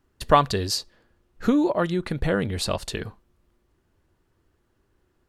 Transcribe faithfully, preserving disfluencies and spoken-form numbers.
prompt is, who are you comparing yourself to?